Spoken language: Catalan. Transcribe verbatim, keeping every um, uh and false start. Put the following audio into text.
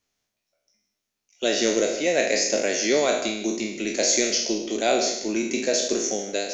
La geografia d'aquesta regió ha tingut implicacions culturals i polítiques profundes.